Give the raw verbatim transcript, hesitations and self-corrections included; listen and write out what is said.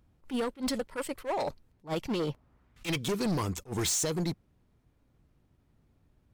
be open to the perfect role, like me. In a given month, over seventy